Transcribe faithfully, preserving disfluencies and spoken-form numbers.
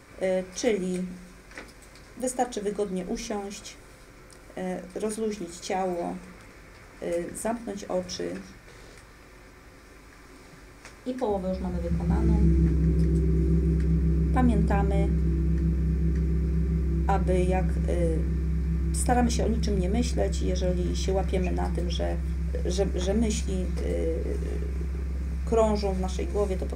czyli wystarczy wygodnie usiąść, rozluźnić ciało, zamknąć oczy i połowę już mamy wykonaną. Pamiętamy, aby jak staramy się o niczym nie myśleć, jeżeli się łapiemy na tym, że, że, że myśli krążą w naszej głowie, to